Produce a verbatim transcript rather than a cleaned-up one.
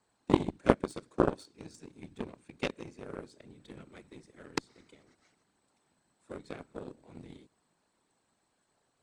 The purpose, of course, is that you do not forget these errors and you do not make these errors again. For example, on the